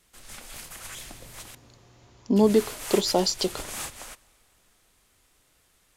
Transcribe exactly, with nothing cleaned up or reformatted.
нубик трусастик